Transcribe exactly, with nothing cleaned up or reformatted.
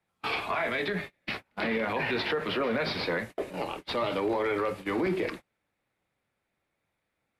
Hi, Major. I uh, hope this trip was really necessary. Oh, I'm sorry the war interrupted your weekend.